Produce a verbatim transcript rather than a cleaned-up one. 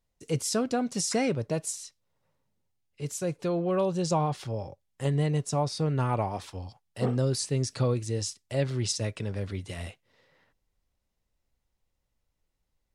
It's so dumb to say, but that's, it's like the world is awful. And then it's also not awful. And those things coexist every second of every day.